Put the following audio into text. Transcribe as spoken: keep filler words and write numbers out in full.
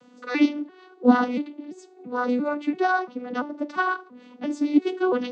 Green, white, while you wrote your document up at the top, and so you can go in and